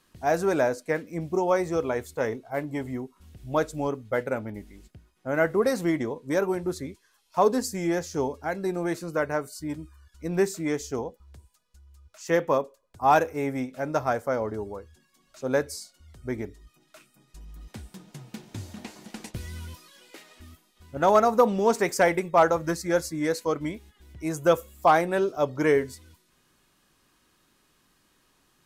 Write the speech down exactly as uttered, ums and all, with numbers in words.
as well as can improvise your lifestyle and give you much more better amenities. Now in our today's video, we are going to see how this C E S show and the innovations that have seen in this C E S show shape up our A V and the hi-fi audio world. So let's begin. Now one of the most exciting part of this year's C E S for me is the final upgrades